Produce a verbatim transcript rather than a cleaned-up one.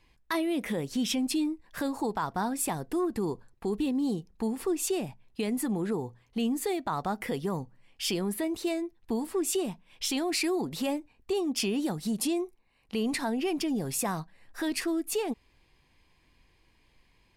艾瑞可益生菌呵护宝宝小肚肚，不便秘不腹泻，原子母乳，零岁宝宝可用，使用三天不腹泻，使用十五天定植有益菌，临床认证有效，喝出健